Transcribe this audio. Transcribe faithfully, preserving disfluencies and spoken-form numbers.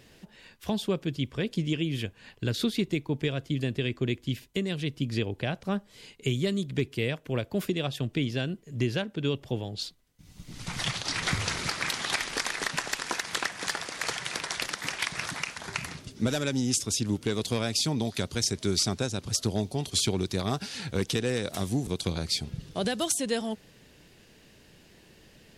François Petitpré, qui dirige la Société coopérative d'intérêt collectif énergétique zéro quatre, et Yannick Becker pour la Confédération paysanne des Alpes de Haute-Provence. Madame la ministre, s'il vous plaît, votre réaction donc après cette synthèse, après cette rencontre sur le terrain, euh, quelle est à vous votre réaction ? Alors d'abord, c'est des rencontres